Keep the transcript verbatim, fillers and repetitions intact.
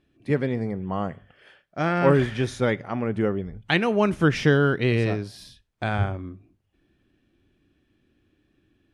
Do you have anything in mind? Uh, or is it just like, I'm going to do everything? I know one for sure is... Um,